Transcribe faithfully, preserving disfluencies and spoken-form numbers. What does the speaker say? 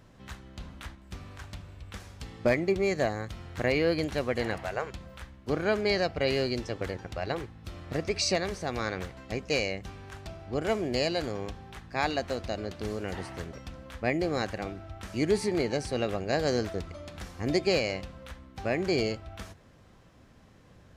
బండి మీద ప్రయోగించబడిన బలం, గుర్రం మీద ప్రయోగించబడిన బలం ప్రతిక్షణం సమానమే. అయితే గుర్రం నేలను కాళ్ళతో తన్నుతూ నడుస్తుంది, బండి మాత్రం ఇరుసు మీద సులభంగా కదులుతుంది. అందుకే బండి